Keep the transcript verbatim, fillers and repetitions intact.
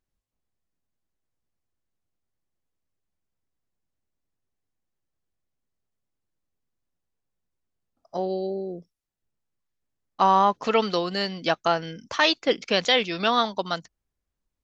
오, 아, 그럼 너는 약간 타이틀, 그냥 제일 유명한 것만